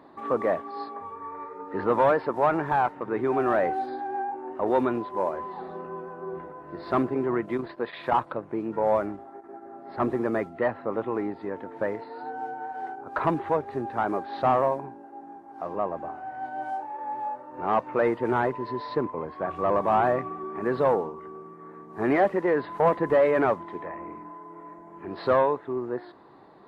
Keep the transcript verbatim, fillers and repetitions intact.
forgets is the voice of one half of the human race, a woman's voice. Is something to reduce the shock of being born, something to make death a little easier to face, a comfort in time of sorrow, a lullaby. And our play tonight is as simple as that lullaby and as old, and yet it is for today and of today. And so through this